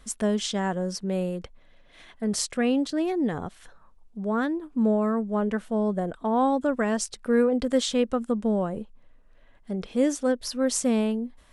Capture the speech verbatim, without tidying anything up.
those shadows made. And strangely enough, one more wonderful than all the rest grew into the shape of the boy, and his lips were saying,